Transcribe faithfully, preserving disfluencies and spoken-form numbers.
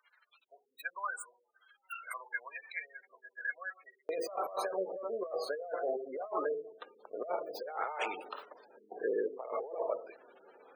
Diciendo eso, a lo que voy es que lo que queremos es que esa base administrativa sea confiable, ¿verdad? Que sea ágil eh, para todas las partes.